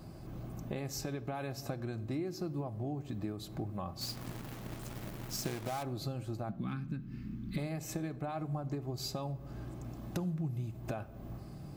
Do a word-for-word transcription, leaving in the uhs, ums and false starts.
é celebrar esta grandeza do amor de Deus por nós. Celebrar os anjos da guarda é celebrar uma devoção tão bonita,